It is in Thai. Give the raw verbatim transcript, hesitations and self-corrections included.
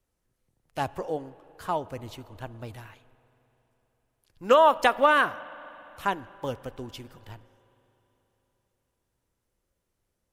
แต่พระองค์เข้าไปในชีวิตของท่านไม่ได้นอกจากว่าท่านเปิดประตูชีวิตของท่าน